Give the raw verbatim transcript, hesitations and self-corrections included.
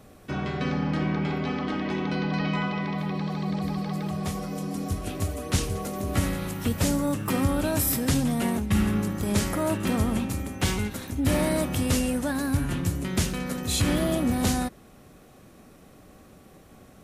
人を殺すなんてことできはしない